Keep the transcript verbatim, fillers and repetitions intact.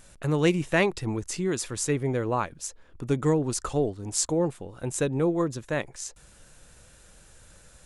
And the lady thanked him with tears for saving their lives, but the girl was cold and scornful and said no words of thanks.